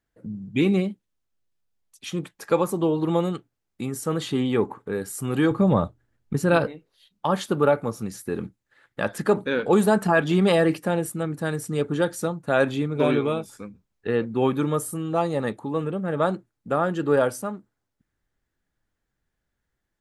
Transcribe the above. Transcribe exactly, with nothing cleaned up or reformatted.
Beni şimdi tıka basa doldurmanın insanı şeyi yok, e, sınırı yok ama Hı mesela hı. aç da bırakmasın isterim. Ya tıka o Evet. yüzden tercihimi eğer iki tanesinden bir tanesini yapacaksam tercihimi galiba Doyurmasın. e, doydurmasından yana kullanırım. Hani ben daha önce doyarsam